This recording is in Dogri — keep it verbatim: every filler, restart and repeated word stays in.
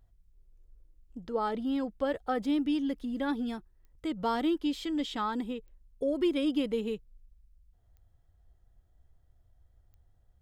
दोआरियें उप्पर अजें बी लकीरां हियां ते बाह्‌रें किश नशान हे, ओह् बी रेही गेदे हे।